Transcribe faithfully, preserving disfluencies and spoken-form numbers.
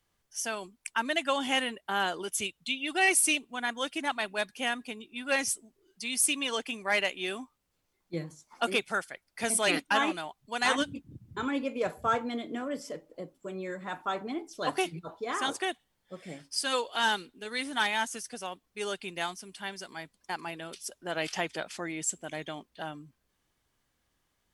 So I'm going to go ahead and uh, let's see. Do you guys see when I'm looking at my webcam? Can you guys, do you see me looking right at you? Yes. Okay, perfect. Because like, I don't know. When I look, I'm going to give you a five minute notice at, at when you have five minutes left. Okay, yeah. Sounds good. Okay. So um, the reason I asked is because I'll be looking down sometimes at my at my notes that I typed up for you so that I don't um,